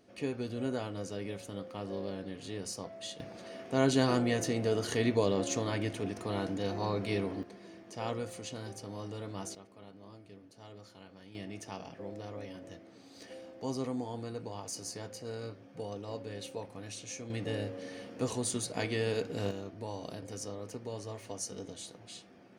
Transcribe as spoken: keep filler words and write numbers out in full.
که بدون در نظر گرفتن غذا و انرژی حساب میشه. درجه اهمیت این داده خیلی بالاست، چون اگه تولید کننده ها گرون تر بفروشن احتمال داره مصرف کننده ها هم گرون تر بخرن، یعنی تورم در آینده. بازار معامله با حساسیت بالا بهش واکنش نشون میده، به خصوص اگه با انتظارات بازار فاصله داشته باشه.